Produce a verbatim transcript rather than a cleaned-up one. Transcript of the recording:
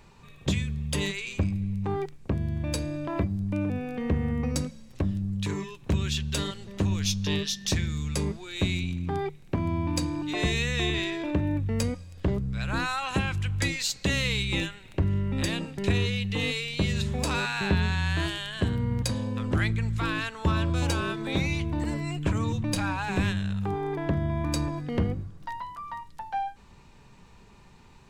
today. Tool pusher done pushed his tool away. Yeah, but I'll have to be staying, and payday is wine. I'm drinking fine wine, but I'm eating crow pie.